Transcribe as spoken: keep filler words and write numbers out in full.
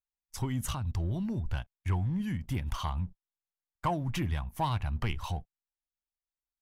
璀璨夺目的荣誉殿堂，高质量发展背后，